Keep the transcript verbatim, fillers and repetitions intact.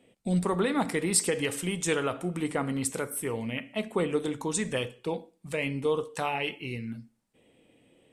Un problema che rischia di affliggere la pubblica amministrazione è quello del cosiddetto vendor tie-in.